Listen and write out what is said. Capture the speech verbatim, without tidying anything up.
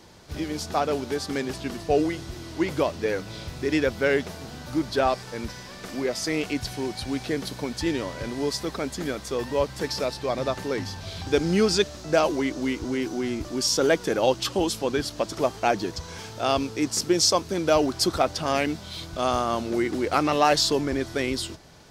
Even started with this ministry before we, we got there. They did a very good job, and we are seeing its fruits. We came to continue, and we'll still continue until God takes us to another place. The music that we, we, we, we, we selected or chose for this particular project, um, it's been something that we took our time. Um, we, we analyzed so many things.